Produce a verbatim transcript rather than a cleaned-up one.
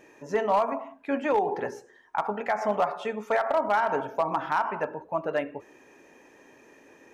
dezenove que o de outras. A publicação do artigo foi aprovada de forma rápida por conta da importância